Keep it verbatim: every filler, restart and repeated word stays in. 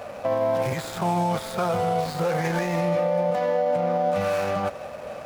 Ісуса завели